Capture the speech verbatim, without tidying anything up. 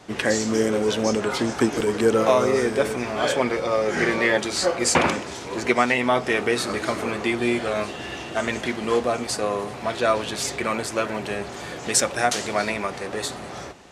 He came in and was one of the few people to get up. Uh, oh yeah, definitely. I just wanted to uh, get in there and just get some, just get my name out there. Basically, come from the D League. Um, not many people know about me, so my job was just get on this level and just make something happen, get my name out there, basically.